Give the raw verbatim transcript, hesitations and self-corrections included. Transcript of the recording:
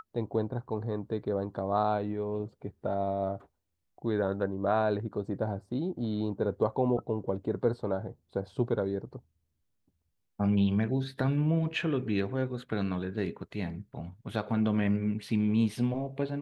te encuentras con gente que va en caballos, que está cuidando animales y cositas así, y interactúas como con cualquier personaje. O sea, es súper abierto. A mí me gustan mucho los videojuegos, pero no les dedico tiempo. O sea, cuando me ensimismo pues en